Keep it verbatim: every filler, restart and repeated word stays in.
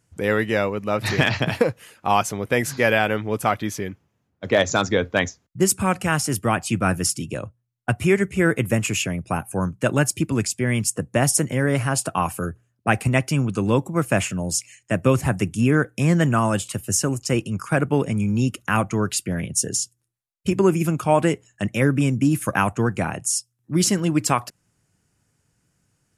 There we go. Would love to. Awesome. Well, thanks again, Adam. We'll talk to you soon. Okay. Sounds good. Thanks. This podcast is brought to you by Vestigo, a peer-to-peer adventure sharing platform that lets people experience the best an area has to offer by connecting with the local professionals that both have the gear and the knowledge to facilitate incredible and unique outdoor experiences. People have even called it an Airbnb for outdoor guides. Recently, we talked